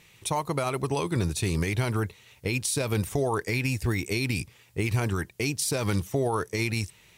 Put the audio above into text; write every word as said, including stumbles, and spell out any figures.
Talk about it with Logan and the team. eight hundred, eight seven four, eight three eight zero. eight hundred, eight seven four, eight three eight zero.